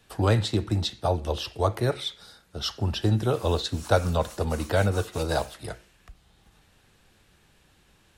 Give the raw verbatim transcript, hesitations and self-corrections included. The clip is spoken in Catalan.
L'afluència principal dels quàquers es concentra a la ciutat nord-americana de Filadèlfia.